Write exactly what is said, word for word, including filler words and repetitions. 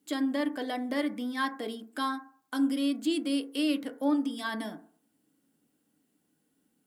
Chandra calendar दियां तरीकां अंग्रेजी दे हेठ होंदियां न।